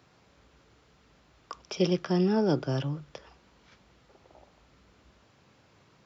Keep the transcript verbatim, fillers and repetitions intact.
телеканал огород